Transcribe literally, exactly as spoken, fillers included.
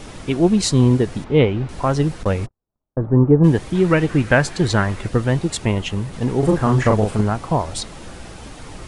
it will be seen that the A, positive plate, has been given the theoretically best design to prevent expansion and overcome trouble from that cause.